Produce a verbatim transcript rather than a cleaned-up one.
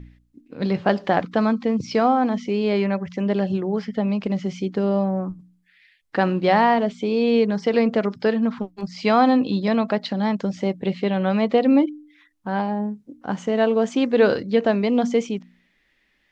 Le falta harta mantención, así, hay una cuestión de las luces también que necesito cambiar, así, no sé, los interruptores no funcionan y yo no cacho nada, entonces prefiero no meterme a, a hacer algo así, pero yo también no sé si